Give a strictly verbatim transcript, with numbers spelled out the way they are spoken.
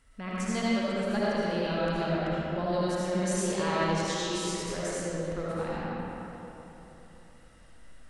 Maximin looked reflectively on the yard, while Louis nervously eyed his chief's expressive profile.